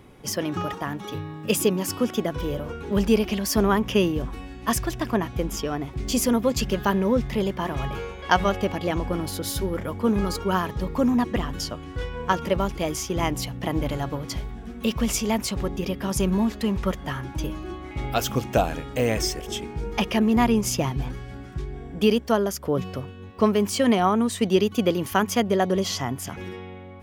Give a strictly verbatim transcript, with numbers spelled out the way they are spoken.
sono importanti e se mi ascolti davvero vuol dire che lo sono anche io. Ascolta con attenzione, ci sono voci che vanno oltre le parole. A volte parliamo con un sussurro, con uno sguardo, con un abbraccio. Altre volte è il silenzio a prendere la voce e quel silenzio può dire cose molto importanti. Ascoltare è esserci. È camminare insieme. Diritto all'ascolto. Convenzione ONU sui diritti dell'infanzia e dell'adolescenza.